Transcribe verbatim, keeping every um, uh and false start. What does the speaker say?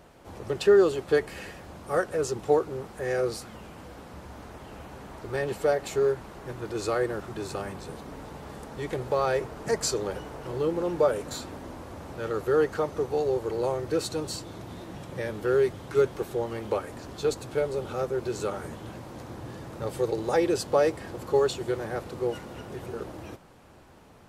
The materials you pick aren't as important as the manufacturer and the designer who designs it. You can buy excellent aluminum bikes that are very comfortable over the long distance and very good performing bikes. It just depends on how they're designed. Now for the lightest bike, of course, you're going to have to go, if you're